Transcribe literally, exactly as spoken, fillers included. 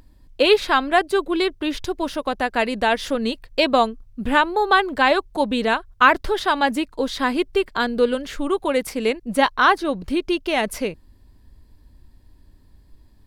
এই সাম্রাজ্যগুলির পৃষ্ঠপোষকতাকারী দার্শনিক এবং ভ্রাম্যমাণ গায়ক কবিরা আর্থসামাজিক ও সাহিত্যিক আন্দোলন শুরু করেছিলেন যা আজ অবধি টিকে আছে।